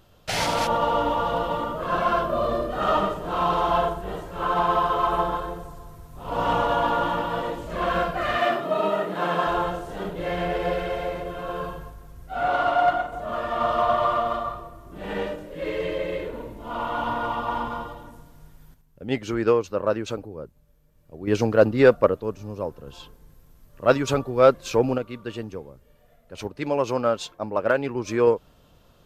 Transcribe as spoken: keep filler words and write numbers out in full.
Amics oïdors de Ràdio Sant Cugat, avui és un gran dia per a tots nosaltres. Ràdio Sant Cugat som un equip de gent jove, que sortim a les ones amb la gran il·lusió